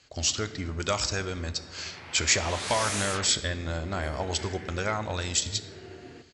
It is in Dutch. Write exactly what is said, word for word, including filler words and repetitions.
construct die we bedacht hebben met sociale partners en uh, nou ja, alles erop en eraan, alle instituties.